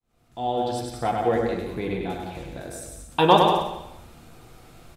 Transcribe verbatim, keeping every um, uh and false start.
all just prep work and creating that canvas. I'm off.